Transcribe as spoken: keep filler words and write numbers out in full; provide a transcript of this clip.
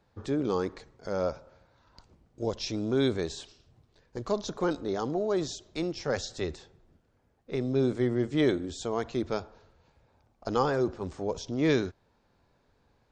I do like uh, watching movies, and consequently I'm always interested in movie reviews, so I keep a, an eye open for what's new.